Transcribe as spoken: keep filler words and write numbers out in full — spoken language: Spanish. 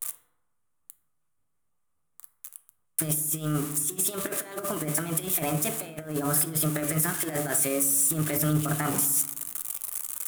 Pues sí, sí, siempre fue algo completamente diferente, pero digamos que yo siempre he pensado que las bases siempre son importantes.